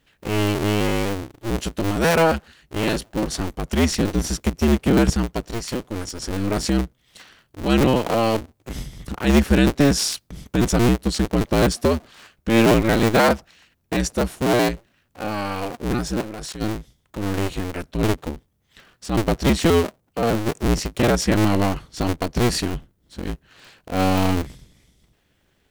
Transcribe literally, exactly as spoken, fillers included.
eh, mucho tomadera, y es por San Patricio. Entonces, ¿qué tiene que ver San Patricio con esa celebración? Bueno, uh, hay diferentes pensamientos en cuanto a esto, pero en realidad esta fue uh, una celebración con origen católico. San Patricio uh, ni siquiera se llamaba San Patricio, ¿sí? Uh,